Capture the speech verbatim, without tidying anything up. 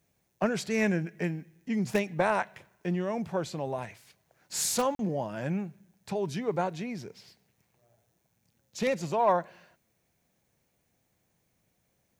Understand, and, and you can think back in your own personal life. Someone told you about Jesus. Chances are,